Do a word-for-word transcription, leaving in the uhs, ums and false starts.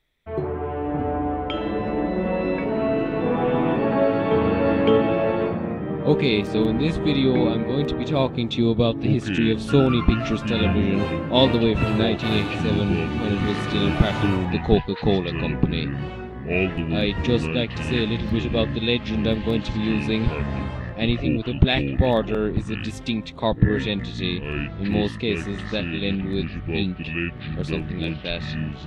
Okay, so in this video I'm going to be talking to you about the history of Sony Pictures Television all the way from nineteen eighty-seven when it was still part of the Coca-Cola company. I'd just like to say a little bit about the legend I'm going to be using. Anything with a black border is a distinct corporate entity. In most cases that will end with Inc or something like that.